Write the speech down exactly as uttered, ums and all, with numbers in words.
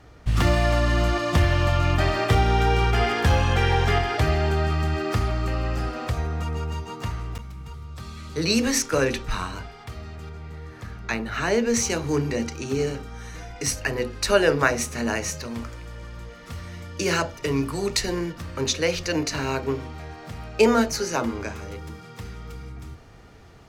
Liebes Goldpaar, ein halbes Jahrhundert Ehe ist eine tolle Meisterleistung. Ihr habt in guten und schlechten Tagen immer zusammengehalten.